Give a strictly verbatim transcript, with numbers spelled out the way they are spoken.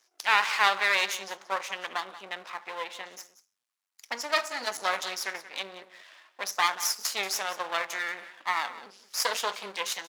uh, how variation is apportioned among human populations. And so that's something that's largely sort of in response to some of the larger um, social conditions